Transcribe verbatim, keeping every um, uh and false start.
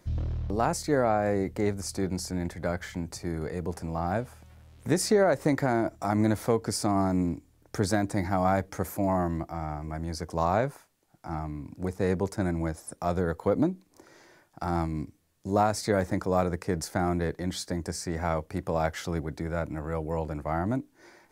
Last year I gave the students an introduction to Ableton Live. This year I think I, I'm going to focus on presenting how I perform uh, my music live um, with Ableton and with other equipment. Um, last year I think a lot of the kids found it interesting to see how people actually would do that in a real-world environment.